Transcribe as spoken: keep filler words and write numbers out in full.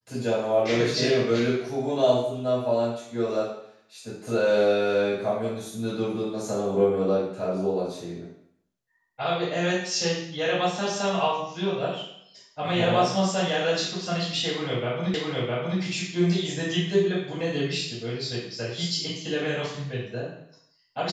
Tı canavarlara şey mi böyle kumun altından falan çıkıyorlar. İşte tra- eee, kamyonun üstünde durduğunda sana vuramıyorlar tarzı olan şey mi? Abi evet şey yere basarsan altlıyorlar. Ama yere Aha. basmazsan yerden çıkıp sana hiçbir şey vurmuyor. Ben bunu küçüklüğümde izlediğimde bile bu ne demiştim öyle söyleyeyim sana. Hiç etkilemeye laf bilmedi de. Abi